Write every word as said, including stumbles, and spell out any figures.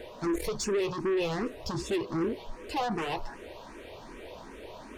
and situated near to Houghton, Talbot.